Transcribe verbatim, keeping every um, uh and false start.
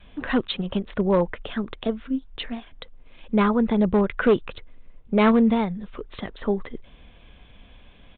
Crouching against the wall, could count every tread. Now and then a board creaked. Now and then the footsteps halted.